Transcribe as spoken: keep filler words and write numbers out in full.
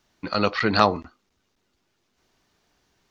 yn y prynhawn.